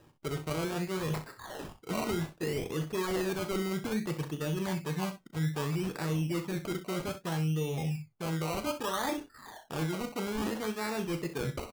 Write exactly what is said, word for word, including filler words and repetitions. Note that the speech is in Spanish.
Pero estaba hablando de... Este, este valle de retorno histórico que estoy haciendo empezó. Entonces ahí yo cualquier cosa cuando... Cuando vas a probar, algunos con unas ganas yo te cuento.